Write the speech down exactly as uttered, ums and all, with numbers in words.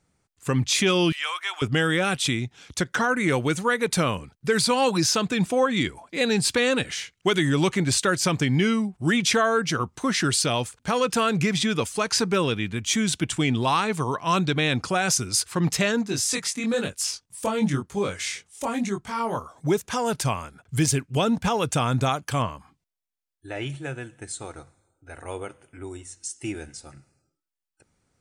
From chill yoga with mariachi to cardio with reggaeton, there's always something for you, and in Spanish. Whether you're looking to start something new, recharge, or push yourself, Peloton gives you the flexibility to choose between live or on-demand classes from ten to sixty minutes. Find your push, find your power with Peloton. Visit one peloton dot com. La Isla del Tesoro, de Robert Louis Stevenson.